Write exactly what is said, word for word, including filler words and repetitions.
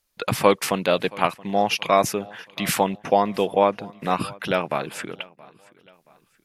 erfolgt von der Departementsstraße, die von Point-du-Roide nach Clerval führt.